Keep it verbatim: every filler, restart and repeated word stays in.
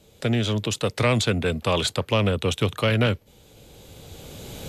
niin sanotusta transcendentaalista planeetoista, jotka ei näy